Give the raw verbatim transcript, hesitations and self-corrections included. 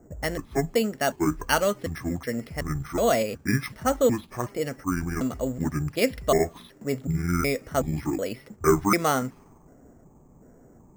and I think that adults and children can enjoy. Each puzzle was packed in a premium a wooden gift box with new puzzles released every month.